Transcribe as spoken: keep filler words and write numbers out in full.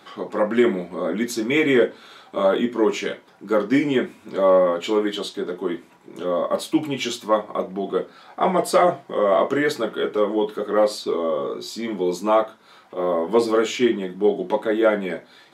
проблему лицемерия и прочее, гордыни, человеческой такой, отступничества от Бога. А маца, опреснок, это вот как раз символ, знак возвращения к Богу, покаяния